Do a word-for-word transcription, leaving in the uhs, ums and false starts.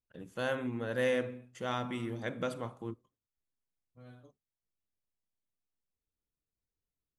يعني فاهم، راب شعبي، بحب اسمع كله.